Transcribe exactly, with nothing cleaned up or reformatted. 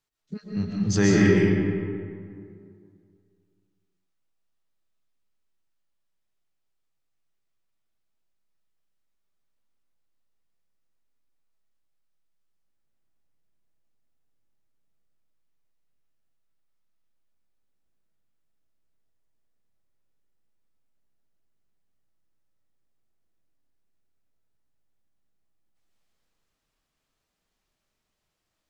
م- زي ايه؟